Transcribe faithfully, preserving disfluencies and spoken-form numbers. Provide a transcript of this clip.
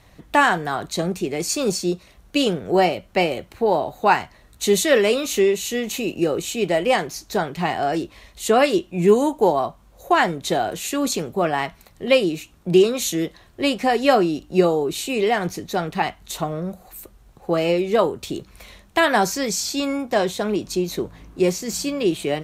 大脑整体的信息并未被破坏，只是临时失去有序的量子状态而已。所以如果患者苏醒过来，临时立刻又以有序量子状态重回肉体。大脑是新的生理基础，也是心理学